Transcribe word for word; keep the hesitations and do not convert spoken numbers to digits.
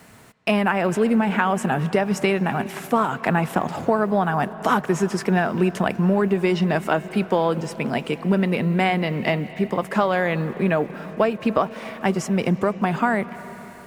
And I was leaving my house and I was devastated and I went, fuck. And I felt horrible and I went, fuck, this is just gonna lead to like more division of, of people and just being like, like women and men and, and people of color and, you know, white people. I just, it broke my heart.